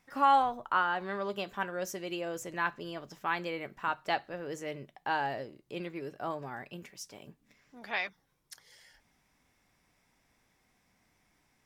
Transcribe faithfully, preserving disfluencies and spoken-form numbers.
recall, uh, I remember looking at Ponderosa videos and not being able to find it, and it popped up. It was an uh, interview with Omar. Interesting. Okay.